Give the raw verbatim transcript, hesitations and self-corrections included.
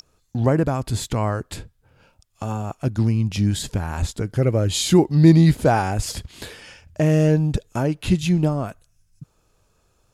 right about to start uh, a green juice fast, a kind of a short mini fast. And I kid you not,